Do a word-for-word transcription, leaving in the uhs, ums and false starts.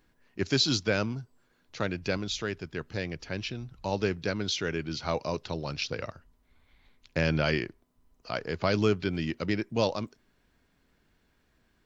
If this is them trying to demonstrate that they're paying attention, all they've demonstrated is how out to lunch they are. And I, I if I lived in the, I mean, well, I'm,